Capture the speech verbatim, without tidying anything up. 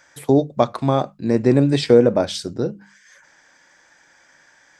Soğuk bakma nedenim de şöyle başladı.